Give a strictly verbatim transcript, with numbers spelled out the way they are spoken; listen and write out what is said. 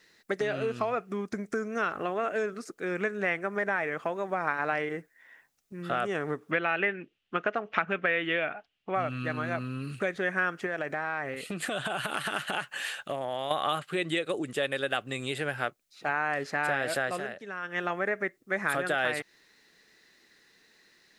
มันจะอืมเออเขาแบบดูตึงๆอ่ะเราก็เออรู้สึกเออเล่นแรงก็ไม่ได้เดี๋ยวเขาก็ว่าอะไรอืมครับเนี่ยแบบเวลาเล่นมันก็ต้องพาเพื่อนไปเยอะๆอะเพราะว่าอืแบบอย่างน้อยแบบเพื่อนม ช่วยห้ามช่วยอะไรได้ อ๋ออ๋อเพื่อนเยอะก็อุ่นใจในระดับหนึ่งนี้ใช่ไหมครับใช่ใช่ใช่ใช่ใช่เราเล่นกีฬาไงเราไม่ได้ไปไปหาเข้าใจ เรื่องใคร